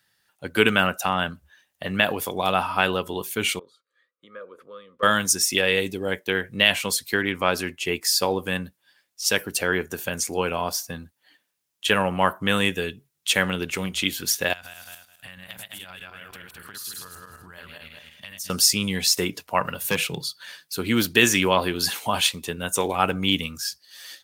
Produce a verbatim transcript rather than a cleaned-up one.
a good amount of time and met with a lot of high-level officials. He met with William Burns, the C I A director, National Security Advisor Jake Sullivan, Secretary of Defense Lloyd Austin, General Mark Milley, the chairman of the Joint Chiefs of Staff, and F B I Director Christopher Wray, and some senior State Department officials. So he was busy while he was in Washington. That's a lot of meetings.